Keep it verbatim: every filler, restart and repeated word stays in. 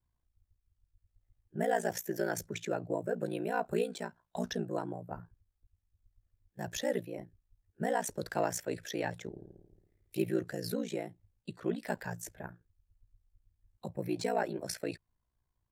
Mela zawstydzona spuściła głowę, bo nie miała pojęcia, o czym była mowa. Na przerwie Mela spotkała swoich przyjaciół, wiewiórkę Zuzię i królika Kacpra. Opowiedziała im o swoich